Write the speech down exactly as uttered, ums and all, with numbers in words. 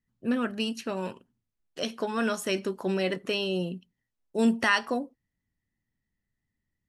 Mejor dicho, es como, no sé, tú comerte un taco